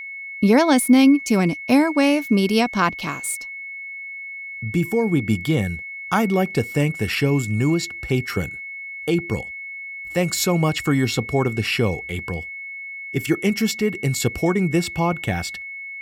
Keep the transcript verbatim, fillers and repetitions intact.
You're listening to an Airwave Media Podcast. Before we begin, I'd like to thank the show's newest patron, April. Thanks so much for your support of the show, April. If you're interested in supporting this podcast,